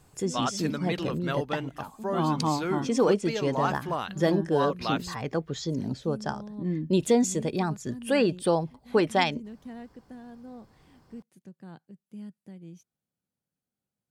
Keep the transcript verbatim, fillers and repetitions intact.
自己是一块甜蜜的蛋糕。哦哦、其实我一直觉得啦，人格品牌都不是你能塑造的，嗯、你真实的样子最终会在